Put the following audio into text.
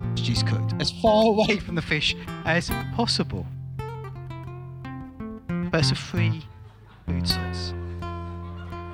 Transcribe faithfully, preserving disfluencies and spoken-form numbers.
stew's cooked as far away from the fish as possible. But it's a free food source.